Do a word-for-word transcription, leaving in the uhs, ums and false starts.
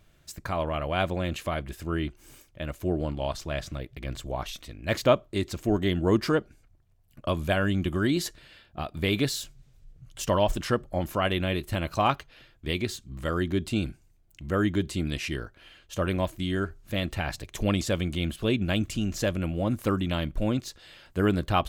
It's the Colorado Avalanche, five to three, and a four one loss last night against Washington. Next up, it's a four-game road trip of varying degrees. Uh, Vegas, start off the trip on Friday night at ten o'clock. Vegas, very good team. Very good team this year. Starting off the year, fantastic. twenty-seven games played, nineteen seven and one, thirty-nine points. They're in the top